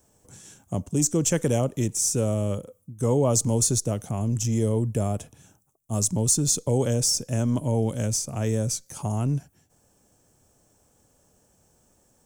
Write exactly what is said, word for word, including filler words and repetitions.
Uh, please go check it out. It's uh, go osmosis dot com, go dot osmosis, O S M O S I S, con